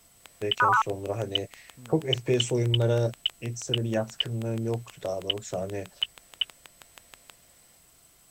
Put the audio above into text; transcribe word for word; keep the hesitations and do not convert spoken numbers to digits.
sonra hani çok F P S oyunlara ekstra bir yatkınlığım yoktu daha doğrusu hani